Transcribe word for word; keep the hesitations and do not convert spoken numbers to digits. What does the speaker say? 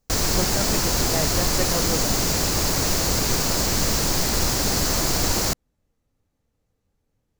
L'importante è che si dai sempre cose.